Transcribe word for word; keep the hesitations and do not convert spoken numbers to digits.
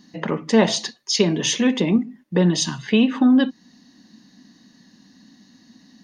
protest tsjin de sluting binne sa'n fiif hûndert